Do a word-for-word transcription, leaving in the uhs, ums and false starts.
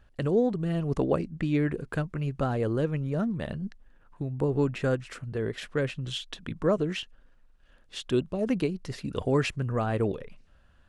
An old man with a white beard accompanied by eleven young men, whom Bobo judged from their expressions to be brothers, stood by the gate to see the horsemen ride away.